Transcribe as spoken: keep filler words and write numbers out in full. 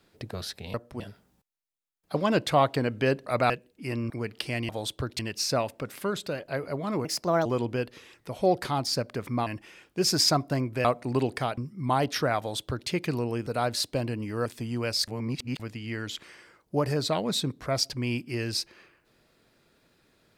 to go skiing. Yeah. I want to talk in a bit about Inwood Canyon in itself, but first I, I want to explore a little bit the whole concept of mountain. This is something that Little Cotton, my travels, particularly that I've spent in Europe, the U S over the years, what has always impressed me is